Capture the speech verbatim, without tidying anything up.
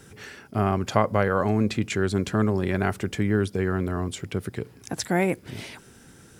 um, taught by our own teachers internally, and after two years, they earn their own certificate. That's great. Yeah.